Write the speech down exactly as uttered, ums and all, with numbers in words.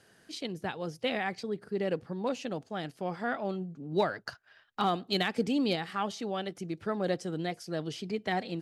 that was there actually created a promotional plan for her own work um, in academia, how she wanted to be promoted to the next level. She did that in